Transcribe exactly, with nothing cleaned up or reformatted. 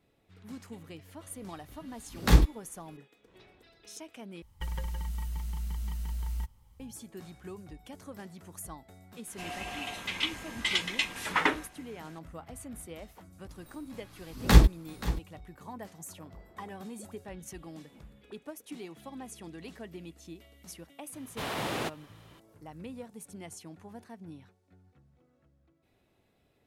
Vous trouverez forcément la formation qui vous ressemble. Chaque année, réussite au diplôme de quatre-vingt-dix pour cent. Et ce n'est pas tout. Une fois diplômé, si vous postulez à un emploi S N C F, votre candidature est examinée avec la plus grande attention. Alors n'hésitez pas une seconde et postulez aux formations de l'École des métiers sur S N C F point com. La meilleure destination pour votre avenir.